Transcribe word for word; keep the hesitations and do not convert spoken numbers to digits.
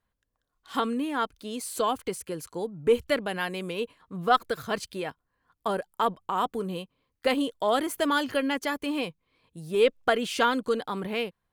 ہم نے آپ کی سافٹ اسکلز کو بہتر بنانے میں وقت خرچ کیا اور اب آپ انہیں کہیں اور استعمال کرنا چاہتے ہیں؟ یہ پریشان کن امر ہے۔